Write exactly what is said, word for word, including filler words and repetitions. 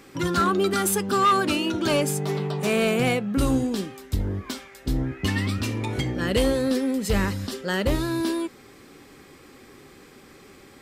O nome dessa cor em inglês é blue. Laranja, laranja.